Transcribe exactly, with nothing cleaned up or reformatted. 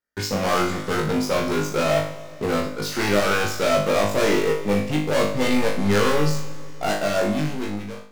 some artists refer to themselves as, uh, you know, a street artist, uh, but I'll tell you, when people are painting murals, uh, uh, usually we don't